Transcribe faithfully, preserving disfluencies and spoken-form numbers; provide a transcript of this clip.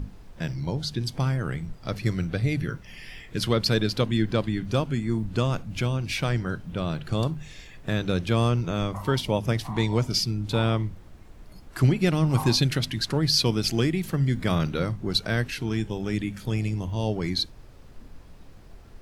and most inspiring of human behavior. His website is w w w dot john scheimer dot com. And uh, John, uh, first of all, thanks for being with us. And um, can we get on with this interesting story? So this lady from Uganda was actually the lady cleaning the hallways